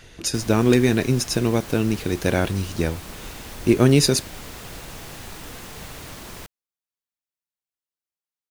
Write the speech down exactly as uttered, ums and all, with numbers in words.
se zdánlivě neinscenovatelných literárních děl. I oni se